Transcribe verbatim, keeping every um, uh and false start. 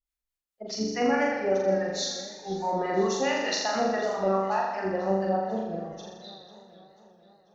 El sistema de fios de les cubomeduses està més desenvolupat que el de moltes altres meduses.